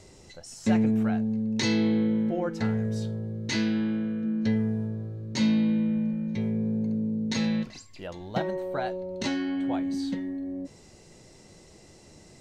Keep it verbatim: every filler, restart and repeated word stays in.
the second fret, four times. The eleventh fret, twice.